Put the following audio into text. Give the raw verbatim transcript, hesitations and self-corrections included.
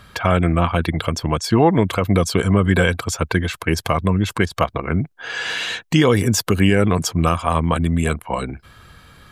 digitalen und nachhaltigen Transformation und treffen dazu immer wieder interessante Gesprächspartner und Gesprächspartnerinnen, die euch inspirieren und zum Nachahmen animieren wollen.